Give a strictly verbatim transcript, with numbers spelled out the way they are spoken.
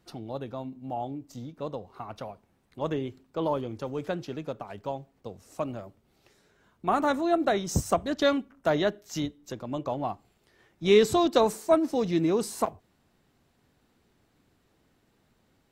從我哋個網址嗰度下載，我哋個內容就會跟住呢個大綱度分享。馬太福音第十一章第一節就咁樣講話，耶穌就吩咐完了十